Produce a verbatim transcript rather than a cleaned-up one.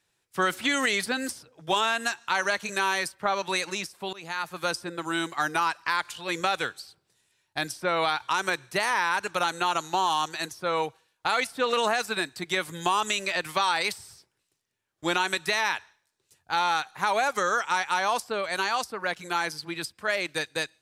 For a few reasons. One, I recognize probably at least fully half of us in the room are not actually mothers. And so uh, I'm a dad, but I'm not a mom. And so I always feel a little hesitant to give momming advice when I'm a dad. Uh, however, I, I also, and I also recognize as we just prayed that, that